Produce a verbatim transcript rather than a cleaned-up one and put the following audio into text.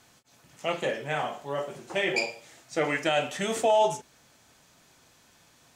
Okay, now we're up at the table. So we've done two folds.